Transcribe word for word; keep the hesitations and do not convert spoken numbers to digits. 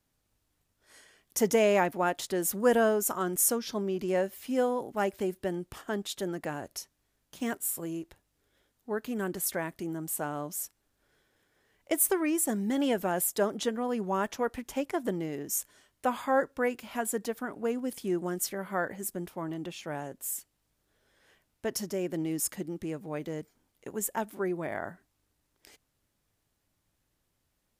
Today, I've watched as widows on social media feel like they've been punched in the gut, can't sleep, working on distracting themselves. It's the reason many of us don't generally watch or partake of the news. The heartbreak has a different way with you once your heart has been torn into shreds. But today the news couldn't be avoided. It was everywhere.